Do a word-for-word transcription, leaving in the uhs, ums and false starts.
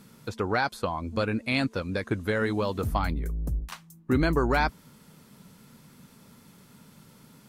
just a rap song, but an anthem that could very well define you. Remember, rap